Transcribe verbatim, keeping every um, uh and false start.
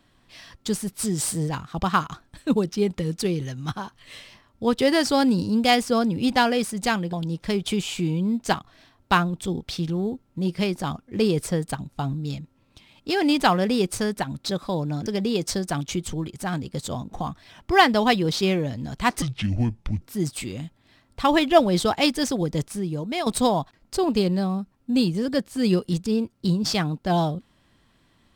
就是自私啊，好不好？我今天得罪人嘛？我觉得说你应该说你遇到类似这样的，你可以去寻找帮助，譬如你可以找列车长方面，因为你找了列车长之后呢，这个列车长去处理这样的一个状况，不然的话有些人呢他自己会不自觉，他会认为说哎，这是我的自由，没有错，重点呢你这个自由已经影响到